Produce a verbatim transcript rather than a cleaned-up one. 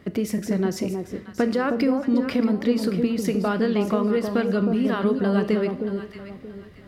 सक्सेना से पंजाब के उप मुख्यमंत्री सुखबीर सिंह बादल ने कांग्रेस पर गंभीर आरोप लगाते हुए